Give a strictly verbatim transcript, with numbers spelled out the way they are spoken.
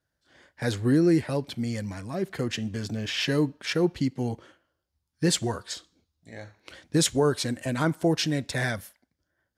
has really helped me in my life coaching business show show people this works. Yeah. This works. And and I'm fortunate to have